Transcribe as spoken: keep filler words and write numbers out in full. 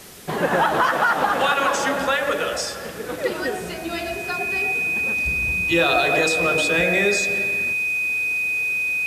Why don't you play with us? Are you insinuating something? Yeah, I guess what I'm saying is,